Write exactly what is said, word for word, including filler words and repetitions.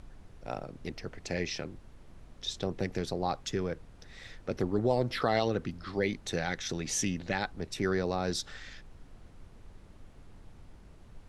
uh, interpretation. Just don't think there's a lot to it. But the Rwanda trial, it'd be great to actually see that materialize.